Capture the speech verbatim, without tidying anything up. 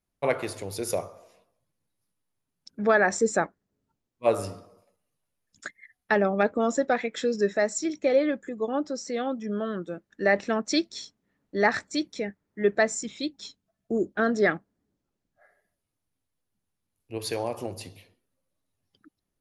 Pas la question, c'est ça. Voilà, c'est ça. Vas-y. Alors, on va commencer par quelque chose de facile. Quel est le plus grand océan du monde? L'Atlantique, l'Arctique, le Pacifique ou Indien? L'océan Atlantique.